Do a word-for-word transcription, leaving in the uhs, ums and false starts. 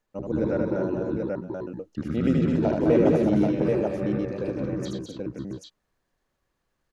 No, quello era bello, quello era bello. Il film per la fine, per la fine, per la fine.